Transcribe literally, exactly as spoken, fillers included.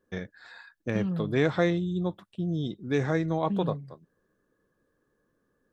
えっと、うん。礼拝の時に、礼拝のうん。後だったん